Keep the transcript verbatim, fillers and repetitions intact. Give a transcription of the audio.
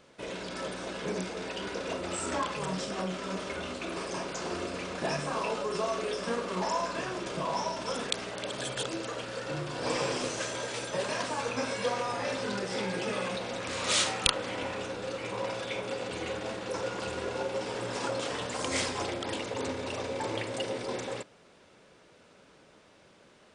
Stop launch mode. That's how Oprah's audience turned from all them to all women. And that's how the message on our answering machine became.